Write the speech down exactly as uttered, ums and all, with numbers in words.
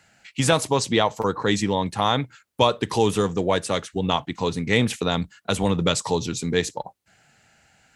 He's not supposed to be out for a crazy long time, but the closer of the White Sox will not be closing games for them as one of the best closers in baseball.